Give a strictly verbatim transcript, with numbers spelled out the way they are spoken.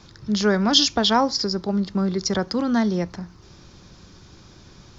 джой можешь пожалуйста запомнить мою литературу на лето